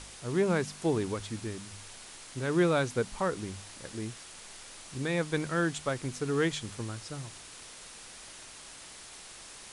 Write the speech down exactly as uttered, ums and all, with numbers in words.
I realize fully what you did, and I realize that partly, at least, you may have been urged by consideration for myself.